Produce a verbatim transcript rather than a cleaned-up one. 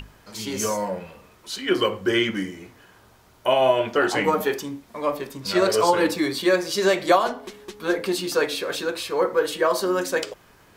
She's young. She is a baby. Um, thirteen. I'm going fifteen. I'm going fifteen. She nah, looks older see. too. She looks, she's like young, because she's like short. She looks short, but she also looks like